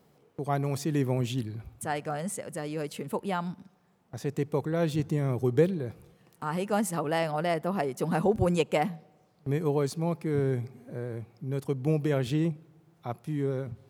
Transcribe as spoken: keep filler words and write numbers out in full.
pour annoncer l'évangile. 就係嗰陣時候就要去傳福音。À cette époque-là, j'étais un rebelle. 啊喺嗰陣時候咧，我咧都係仲係好叛逆嘅。Mais heureusement que euh, notre bon berger a pu euh,